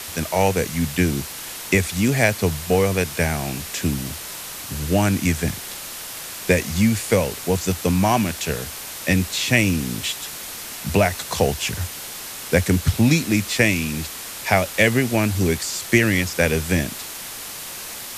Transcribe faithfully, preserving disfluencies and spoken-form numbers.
in all that you do, if you had to boil it down to one event that you felt was the thermometer and changed Black culture, that completely changed how everyone who experienced that event